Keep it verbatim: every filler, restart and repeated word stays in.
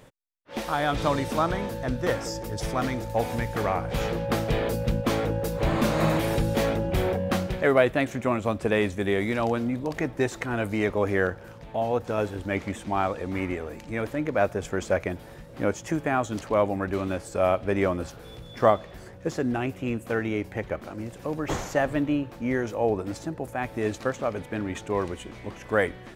Hi, I'm Tony Fleming, and this is Fleming's Ultimate Garage. Hey everybody, thanks for joining us on today's video. You know, when you look at this kind of vehicle here, all it does is make you smile immediately. You know, think about this for a second. You know, it's two thousand twelve when we're doing this uh, video on this truck. It's a nineteen thirty-eight pickup. I mean, it's over seventy years old. And the simple fact is, first off, it's been restored, which looks great.